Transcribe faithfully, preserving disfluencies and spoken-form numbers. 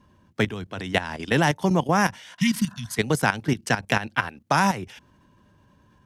ไปโดยปริยายหลายๆคนบอกว่าให้ฝึกออกเสียงภาษาอังกฤษจากการอ่านป้าย